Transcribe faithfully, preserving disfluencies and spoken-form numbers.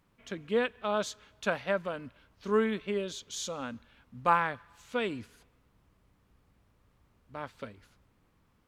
to get us to heaven through His Son by faith. By faith.